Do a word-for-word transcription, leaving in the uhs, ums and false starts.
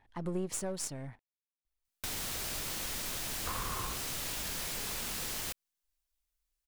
I believe so, sir.